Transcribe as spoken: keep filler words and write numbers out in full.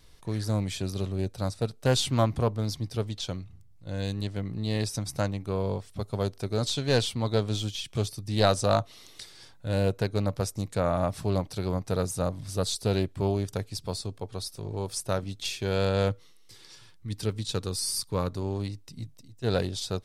I znowu mi się zroluje transfer. Też mam problem z Mitroviczem. Nie wiem, nie jestem w stanie go wpakować do tego. Znaczy, wiesz, mogę wyrzucić po prostu Diaza, tego napastnika Fulham, którego mam teraz za, za cztery i pół i w taki sposób po prostu wstawić Mitrowicza do składu i, i, i tyle. Jeszcze